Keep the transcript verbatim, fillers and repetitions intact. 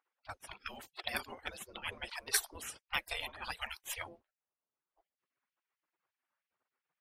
Verlauf der Lehre eines neuen Mechanismus der Generegulation.